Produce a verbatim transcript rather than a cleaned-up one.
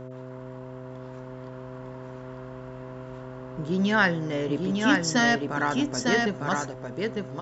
Гениальная репетиция, репетиция Парада Победы, Парада Победы в